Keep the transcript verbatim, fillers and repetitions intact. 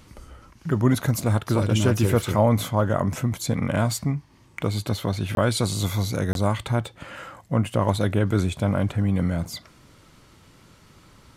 Der Bundeskanzler hat gesagt, er stellt die Vertrauensfrage am fünfzehnten ersten Das ist das, was ich weiß. Das ist das, was er gesagt hat. Und daraus ergäbe sich dann ein Termin im März.